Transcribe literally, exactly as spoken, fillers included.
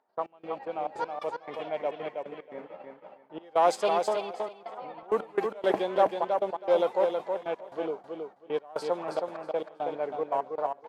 సంబంధించిన ఈ రాష్ట్రం మూడు విడుదల కింద కింద వేల కోట్ల కోట్ల డబ్బులు ఈ రాష్ట్రం నుండి అందరికీ